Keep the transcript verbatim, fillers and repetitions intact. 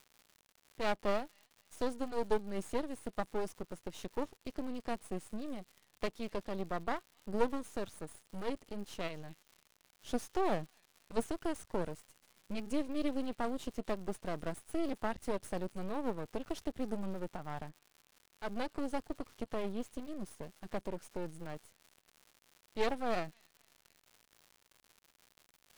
Пятое. Созданы удобные сервисы по поиску поставщиков и коммуникации с ними, такие как Alibaba, Global Sources, Made in China. Шестое. Высокая скорость. Нигде в мире вы не получите так быстро образцы или партию абсолютно нового, только что придуманного товара. Однако у закупок в Китае есть и минусы, о которых стоит знать. Первое.